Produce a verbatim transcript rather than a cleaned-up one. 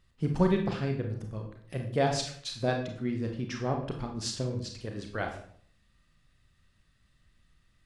He pointed behind him at the boat, and gasped to that degree that he dropped upon the stones to get his breath.